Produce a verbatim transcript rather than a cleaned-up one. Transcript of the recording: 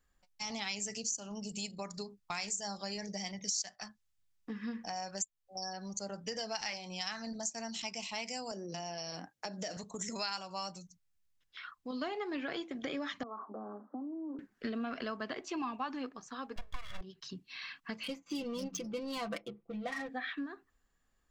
يعني عايزة أجيب صالون جديد برضو، وعايزة أغير دهانات الشقة. مهم. آه بس آه مترددة بقى، يعني أعمل مثلا حاجة حاجة ولا أبدأ بكله بقى على بعضه. والله انا من رايي تبداي واحده واحده، عشان لما لو بداتي مع بعض هيبقى صعب جدا عليكي. هتحسي ان انت الدنيا بقت كلها زحمه،